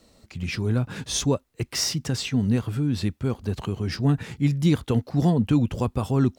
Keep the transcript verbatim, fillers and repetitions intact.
qu'il y jouait là, soit excitation nerveuse et peur d'être rejoint, ils dirent en courant deux ou trois paroles